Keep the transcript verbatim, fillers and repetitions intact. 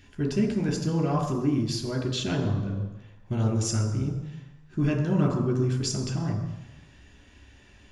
for taking the stone off the leaves so I could shine on them," went on the Sunbeam, who had known Uncle Wiggily for some time.